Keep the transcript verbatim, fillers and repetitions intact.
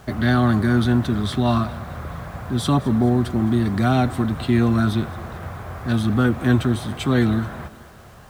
Back down and goes into the slot. This upper board's going to be a guide for the keel as it as the boat enters the trailer.